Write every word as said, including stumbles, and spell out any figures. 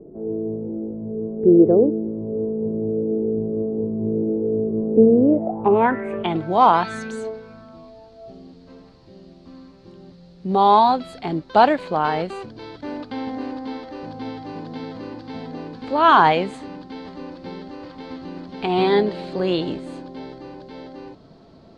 beetles, bees, ants, and wasps, moths and butterflies, flies, and fleas.